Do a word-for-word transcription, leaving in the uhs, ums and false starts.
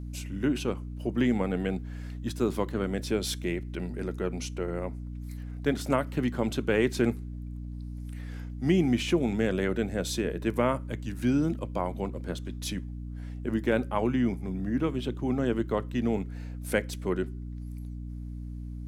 løser problemerne, men i stedet for kan være med til at skabe dem eller gøre dem større. Den snak kan vi komme tilbage til. Min mission med at lave den her serie, det var at give viden og baggrund og perspektiv. Jeg vil gerne aflive nogle myter, hvis jeg kunne, og jeg vil godt give nogle facts på det.